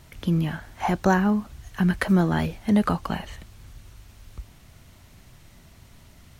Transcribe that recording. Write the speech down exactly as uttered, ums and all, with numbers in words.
ginio heblaw am y cymylau yn y gogledd.